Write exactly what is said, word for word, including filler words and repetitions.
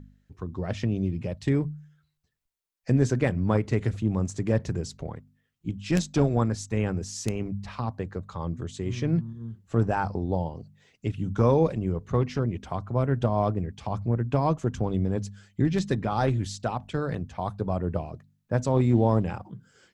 progression you need to get to. And this, again, might take a few months to get to this point. You just don't want to stay on the same topic of conversation mm-hmm. for that long. If you go and you approach her and you talk about her dog and you're talking about her dog for twenty minutes, you're just a guy who stopped her and talked about her dog. That's all you are now.